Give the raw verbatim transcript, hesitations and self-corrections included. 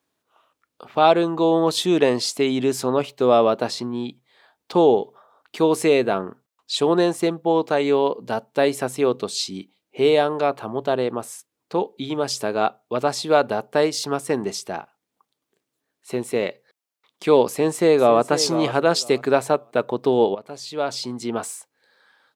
ファールンゴンを修練しているその人は私に、当共生団少年先鋒隊を脱退させようとし、平安が保たれます、と言いましたが、私は脱退しませんでした。先生、今日先生が私に話してくださったことを私は信じます。